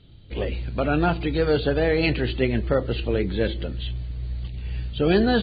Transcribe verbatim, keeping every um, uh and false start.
but enough to give us a very interesting and purposeful existence. So in this